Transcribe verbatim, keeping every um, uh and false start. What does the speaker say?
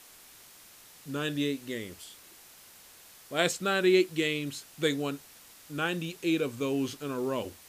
ninety-eight games. Last ninety-eight games, they won ninety-eight of those in a row.